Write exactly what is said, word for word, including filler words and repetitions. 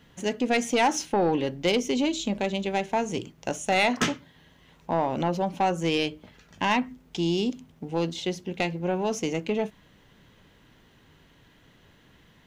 Essa daqui vai ser as folhas, desse jeitinho que a gente vai fazer, tá certo? Ó, nós vamos fazer aqui, vou deixa eu explicar aqui pra vocês. Aqui eu já